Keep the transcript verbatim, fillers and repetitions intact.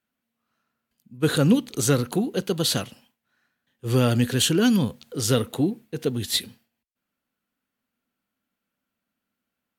בחנות זרקו את הבשר, והמקרה שלנו זרקו את הביצים.